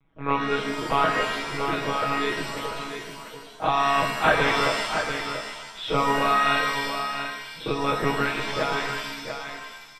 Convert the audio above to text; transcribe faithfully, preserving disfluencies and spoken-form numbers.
Um, I digress, I digress. So, uh, so let's go bring it down.